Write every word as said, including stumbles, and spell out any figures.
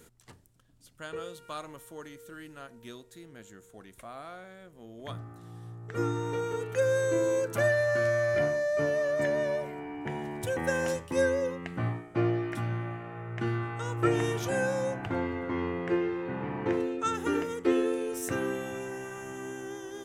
Sopranos, bottom of forty-three, not guilty. Measure forty-five. One. To thank you, I praise you.